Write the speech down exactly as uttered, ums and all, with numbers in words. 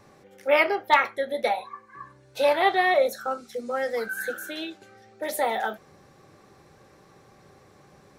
Random fact of the day. Canada is home to more than sixty percent of